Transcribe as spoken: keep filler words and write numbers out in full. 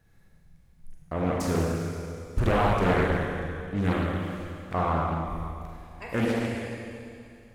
I want to put out there, you know, um, and